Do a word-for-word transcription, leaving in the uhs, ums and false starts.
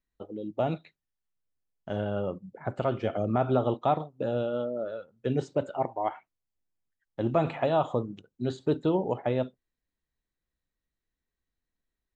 للبنك حترجع مبلغ القرض بنسبة أرباح. البنك حياخذ نسبته وحي